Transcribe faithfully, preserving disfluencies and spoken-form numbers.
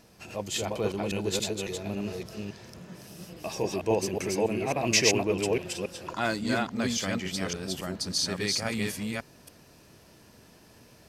Obviously, I played the winner this next game, and I hope we both improve, and I'm sure we will do it. Uh, yeah, no strangers to this, Brenton Civic. How you feel?